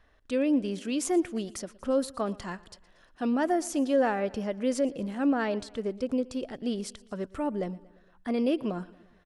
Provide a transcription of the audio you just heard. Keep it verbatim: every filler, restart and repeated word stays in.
During these recent weeks of close contact, her mother's singularity had risen in her mind to the dignity, at least, of a problem, an enigma,